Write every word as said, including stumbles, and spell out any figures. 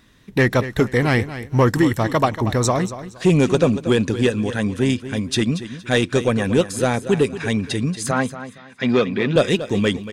Đề cập thực tế này, mời quý vị và các bạn cùng theo dõi. Khi người có thẩm quyền thực hiện một hành vi hành chính hay cơ quan nhà nước ra quyết định hành chính sai, ảnh hưởng đến lợi ích của mình,